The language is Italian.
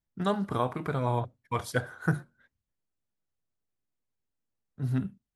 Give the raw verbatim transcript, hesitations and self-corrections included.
Non proprio, però forse. Mhm.